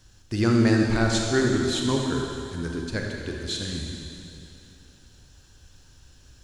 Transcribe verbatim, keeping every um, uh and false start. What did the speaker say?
The young man passed through to the smoker, and the detective did the same.